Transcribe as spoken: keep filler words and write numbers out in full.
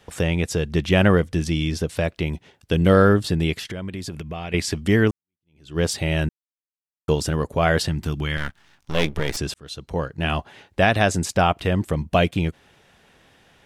thing. It's a degenerative disease affecting the nerves and the extremities of the body, severely weakening his wrists, hands, and it requires him to wear leg braces for support. Now, that hasn't stopped him from biking